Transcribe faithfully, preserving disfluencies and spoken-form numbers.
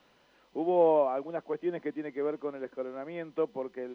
Hubo algunas cuestiones que tienen que ver con el escalonamiento, porque el